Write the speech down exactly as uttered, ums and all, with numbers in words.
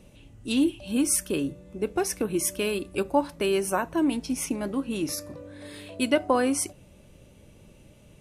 e risquei. Depois que eu risquei, eu cortei exatamente em cima do risco. E depois